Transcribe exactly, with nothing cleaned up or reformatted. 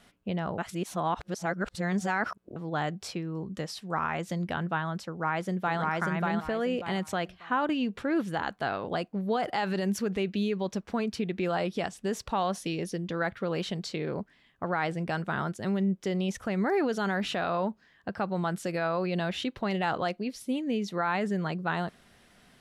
you know, these concerns have led to this rise in gun violence or rise in violent rise crime in, violent in Philly. And it's like, how do you prove that though? Like, what evidence would they be able to point to to be like, yes, this policy is in direct relation to a rise in gun violence? And when Denise Clay Murray was on our show a couple months ago, you know, she pointed out, like, we've seen these rise in like violent